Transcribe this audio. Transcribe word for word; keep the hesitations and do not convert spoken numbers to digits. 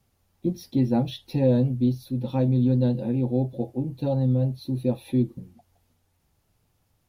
Insgesamt stehen bis zu drei Millionen Euro pro Unternehmen zur Verfügung.